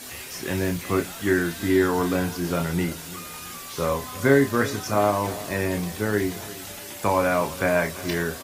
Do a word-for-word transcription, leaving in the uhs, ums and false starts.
and then put your gear or lenses underneath. So very versatile and very thought out bag here.